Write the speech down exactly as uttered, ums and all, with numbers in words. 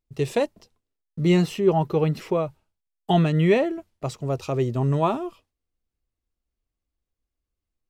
est faite, bien sûr, encore une fois, en manuel, parce qu'on va travailler dans le noir.